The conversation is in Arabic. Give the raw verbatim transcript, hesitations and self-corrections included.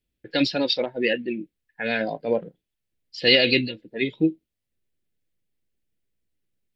كام سنة بصراحة بيقدم حاجة يعتبر سيئة جدا في تاريخه.